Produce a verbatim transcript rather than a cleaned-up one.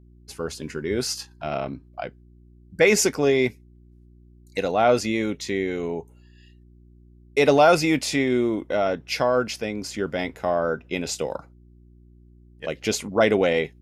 first introduced. Um, I basically it allows you to it allows you to uh, charge things to your bank card in a store, yep. like just right away